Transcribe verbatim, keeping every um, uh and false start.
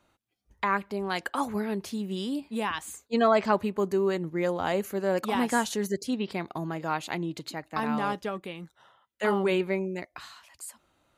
acting like, oh, we're on T V. Yes. You know, like how people do in real life where they're like, yes. oh my gosh, there's a T V camera. Oh my gosh, I need to check that I'm out. I'm not joking. They're um, waving their, oh, that's so,